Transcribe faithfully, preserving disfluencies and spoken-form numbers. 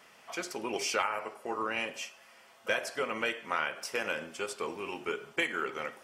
just a little shy of a quarter inch. That's going to make my tenon just a little bit bigger than a